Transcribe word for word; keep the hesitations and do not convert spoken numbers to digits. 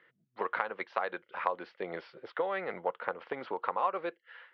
we're kind of excited how this thing is, is going and what kind of things will come out of it.